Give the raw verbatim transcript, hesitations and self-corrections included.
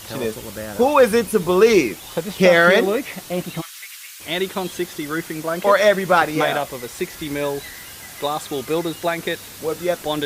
Tell us all about Who it. is it to believe? So this Karen, here, Luke, Anticon sixty. Anticon sixty roofing blanket. Or everybody, it's yeah. made up of a sixty mil glass wool builder's blanket. What, yep. Bonded